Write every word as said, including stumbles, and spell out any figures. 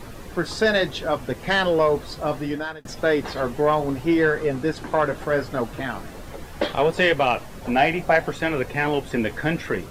percentage of the cantaloupes of the United States are grown here in this part of Fresno County? I would say about ninety-five percent of the cantaloupes in the country